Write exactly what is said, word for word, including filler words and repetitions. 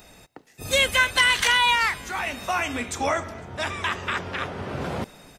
You come back here! Try and find me, twerp!